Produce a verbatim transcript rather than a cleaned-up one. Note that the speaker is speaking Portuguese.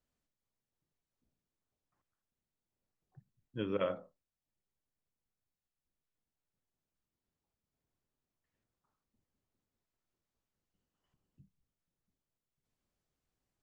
Exato.